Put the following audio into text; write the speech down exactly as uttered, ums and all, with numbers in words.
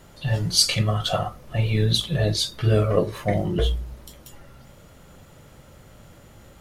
and schemata are used as plural forms.